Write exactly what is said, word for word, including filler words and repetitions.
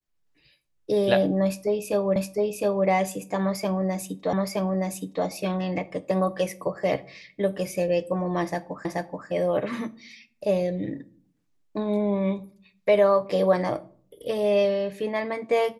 Eh, La- no estoy segura, estoy segura si estamos en una situa- estamos en una situación en la que tengo que escoger lo que se ve como más acoge- más acogedor. Em, mm, pero que bueno, eh, finalmente